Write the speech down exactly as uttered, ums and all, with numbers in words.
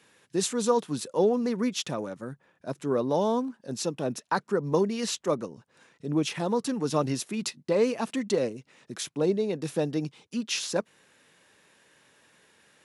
This result was only reached, however, after a long and sometimes acrimonious struggle, in which Hamilton was on his feet day after day, explaining and defending each separate